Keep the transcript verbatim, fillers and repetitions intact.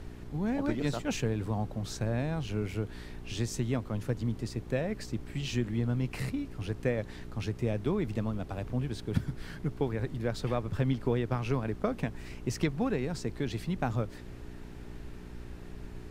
Ouais, bah, bien ça. sûr, je suis allé le voir en concert, je, je, j'essayais encore une fois d'imiter ses textes, et puis je lui ai même écrit quand j'étais, quand j'étais ado. Évidemment, il ne m'a pas répondu parce que le, le pauvre, il devait recevoir à peu près mille courriers par jour à l'époque. Et ce qui est beau d'ailleurs, c'est que j'ai fini par... Euh,